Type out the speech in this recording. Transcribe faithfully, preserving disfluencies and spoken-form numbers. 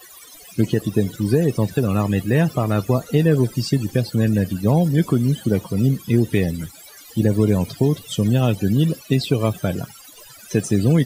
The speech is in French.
Le capitaine Touzet est entré dans l'armée de l'air par la voie élève-officier du personnel navigant, mieux connu sous l'acronyme E O P N. Il a volé entre autres sur Mirage deux mille et sur Rafale. Cette saison, il